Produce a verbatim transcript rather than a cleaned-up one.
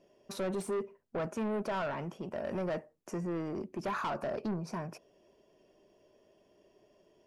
说就是我进入交友软体的那个就是比较好的印象。